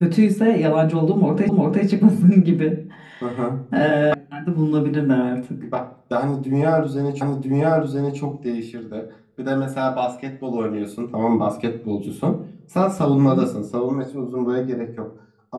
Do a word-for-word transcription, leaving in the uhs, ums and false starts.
kötüyse yalancı olduğum ortaya, ortaya çıkmasın gibi Aha. e, nerede bulunabilirler artık. Ben, yani dünya düzeni, yani dünya düzeni çok değişirdi. Bir de mesela basketbol oynuyorsun, tamam mı? Basketbolcusun. Sen savunmadasın. Savunma için uzun boya gerek yok.